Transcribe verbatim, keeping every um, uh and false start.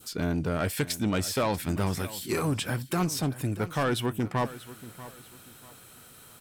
and uh, I fixed it myself, and I was like, huge, I've done something. The car is working properly.